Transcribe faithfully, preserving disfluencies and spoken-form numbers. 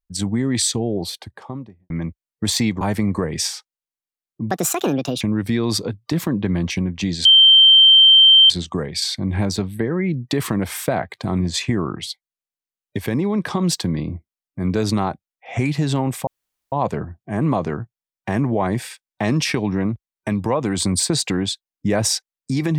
weary souls to come to him and receive reviving grace. But the second invitation reveals a different dimension of Jesus' grace and has a very different effect on his hearers. If anyone comes to me and does not hate his own father and mother and wife and children and brothers and sisters, yes, even